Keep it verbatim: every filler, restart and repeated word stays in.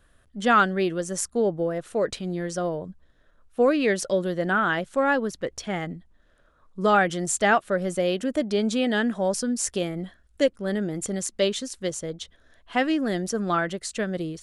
John Reed was a schoolboy of fourteen years old, four years older than I, for I was but ten. Large and stout for his age, with a dingy and unwholesome skin, thick lineaments in a spacious visage, heavy limbs and large extremities.